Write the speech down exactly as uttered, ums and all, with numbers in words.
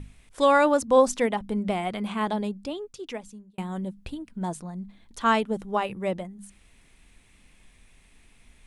Flora was bolstered up in bed and had on a dainty dressing gown of pink muslin tied with white ribbons.